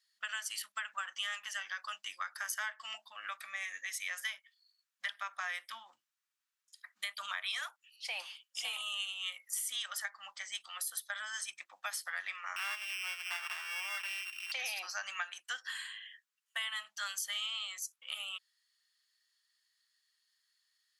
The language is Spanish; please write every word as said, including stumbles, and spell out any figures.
pero así súper guardián, que salga contigo a cazar, como con lo que me decías de, del papá de tu, de tu marido. Sí, sí. Eh, sí, o sea, como que así, como estos perros así tipo pastor alemán, los labradores, y sí. estos animalitos. Pero entonces, eh,